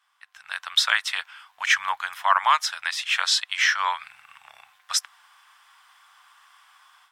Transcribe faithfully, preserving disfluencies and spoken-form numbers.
На этом сайте очень много информации, она сейчас еще